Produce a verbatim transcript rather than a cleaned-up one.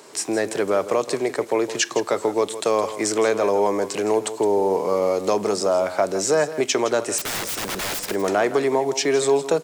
Ne treba protivnika političkog, kako god to izgledalo u ovome trenutku dobro za ha de ze. Mi ćemo dati najbolji mogući rezultat.